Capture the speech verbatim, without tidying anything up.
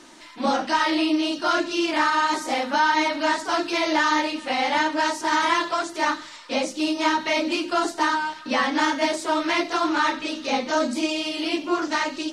Μορκάλι νοικοκυρά, σε βάευγα στο κελάρι, φέραβγα σαρακοστιά και σκοινιά πεντηκοστά, για να δέσω με το μάρτι και το τζίλι μπουρδάκι.